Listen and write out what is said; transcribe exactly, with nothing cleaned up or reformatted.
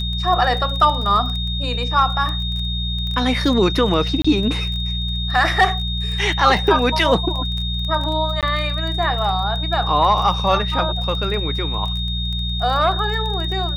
ชอบอะไรต้มๆเนาะพีนี่ชอบปะอะไรคือหมูจุ่มเหรอพี่พิงค์ฮะอะไรคือหมูจุ่มชาบูไงไม่รู้จักเหรอที่แบบอ๋อเขาเรียกชาบูเขาเขาเรียกหมูจุ่มเหรอเออเขาเรียกหมูจุ่ม